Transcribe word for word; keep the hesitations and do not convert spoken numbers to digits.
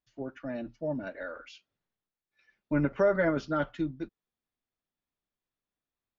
Fortran format errors. When the program is not too big,